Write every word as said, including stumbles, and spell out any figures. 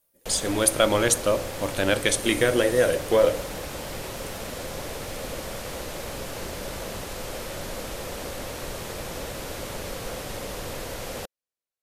Se muestra molesto por tener que explicar la idea adecuada.